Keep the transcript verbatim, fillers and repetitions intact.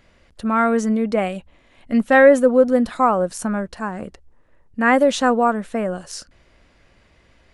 Tomorrow is a new day, and fair is the woodland hall of summer tide. Neither shall water fail us.